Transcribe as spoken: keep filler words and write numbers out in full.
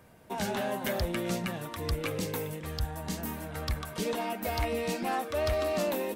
Kiradaye na pena, kiradaye na pena.